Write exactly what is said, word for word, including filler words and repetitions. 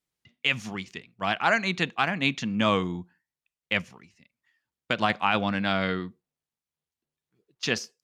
everything, right? I don't need to I don't need to know everything. But like I want to know just